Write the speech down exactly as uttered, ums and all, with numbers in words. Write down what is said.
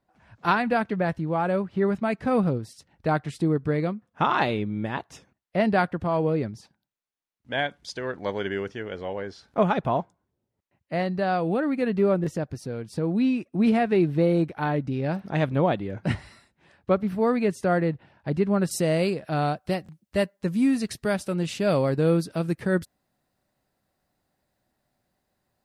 I'm Doctor Matthew Watto, here with my co-hosts, Doctor Stuart Brigham. Hi, Matt. And Doctor Paul Williams. Matt, Stuart, lovely to be with you, as always. Oh, hi, Paul. And uh, what are we going to do on this episode? So we, we have a vague idea. I have no idea. But before we get started, I did want to say uh, that, that the views expressed on this show are those of the Curbs